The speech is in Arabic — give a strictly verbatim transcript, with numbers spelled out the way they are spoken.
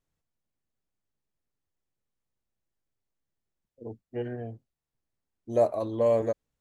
اوكي. لا الله لا.